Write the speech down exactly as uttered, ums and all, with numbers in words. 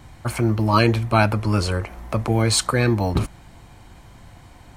Often blinded by the blizzard, the boy scrambled